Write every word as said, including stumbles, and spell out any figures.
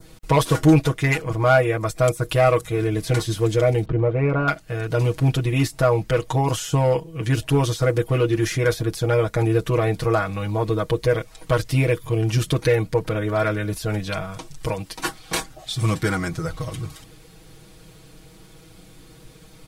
Posto appunto che ormai è abbastanza chiaro che le elezioni si svolgeranno in primavera, eh, dal mio punto di vista un percorso virtuoso sarebbe quello di riuscire a selezionare la candidatura entro l'anno, in modo da poter partire con il giusto tempo per arrivare alle elezioni già pronti. Sono pienamente d'accordo.